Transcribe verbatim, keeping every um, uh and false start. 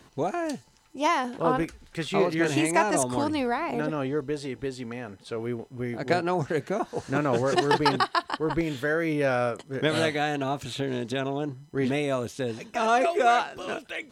What? Yeah. Well, um, because you, you're he's got this cool morning. new ride. No, no, you're a busy, busy man. So we, we. I got nowhere to go. No, no, we're we're being we're being very. Uh, Remember uh, that guy, an officer and a gentleman? Re- Mayo says, "I got, I got posting